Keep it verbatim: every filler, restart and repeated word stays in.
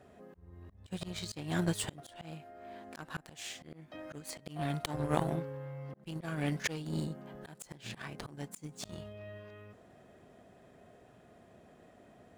究竟是怎样的纯粹，让他的诗如此令人动容，并让人追忆那曾是孩童的自己？